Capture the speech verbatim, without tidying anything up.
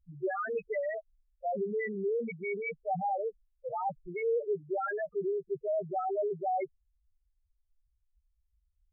ज्ञान के पहले नीलगिरी शहर राष्ट्रीय उद्यानक रूप से जानल जाइत